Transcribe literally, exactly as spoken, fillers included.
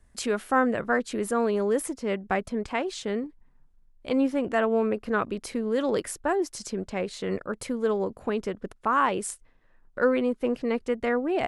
to affirm that virtue is only elicited by temptation, and you think that a woman cannot be too little exposed to temptation or too little acquainted with vice or anything connected therewith.